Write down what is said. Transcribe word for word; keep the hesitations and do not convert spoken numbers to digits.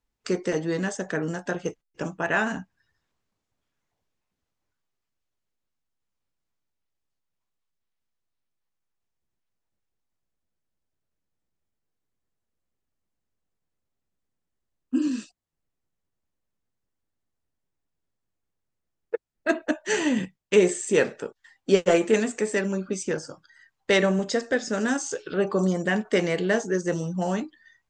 que te ayuden a sacar una tarjeta amparada. Es cierto. Y ahí tienes que ser muy juicioso. Pero muchas personas recomiendan tenerlas desde muy joven